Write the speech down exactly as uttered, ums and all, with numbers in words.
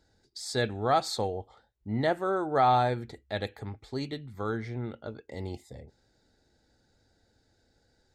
said Russell never arrived at a completed version of anything.